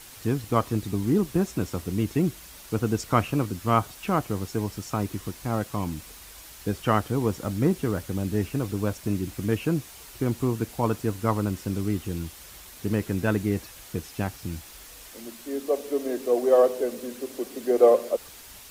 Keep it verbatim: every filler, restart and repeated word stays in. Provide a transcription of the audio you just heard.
Representatives got into the real business of the meeting with a discussion of the draft Charter of a Civil Society for CARICOM. This charter was a major recommendation of the West Indian Commission to improve the quality of governance in the region. Jamaican Delegate Fitz Jackson. In the case of Jamaica, we are attempting to put together a